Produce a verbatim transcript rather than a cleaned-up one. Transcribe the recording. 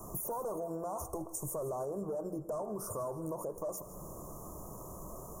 Forderung Nachdruck zu verleihen, werden die Daumenschrauben noch etwas